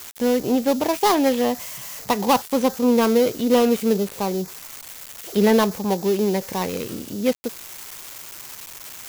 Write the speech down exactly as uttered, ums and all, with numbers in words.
To niewyobrażalne, że tak łatwo zapominamy, ile myśmy dostali, ile nam pomogły inne kraje. I jest to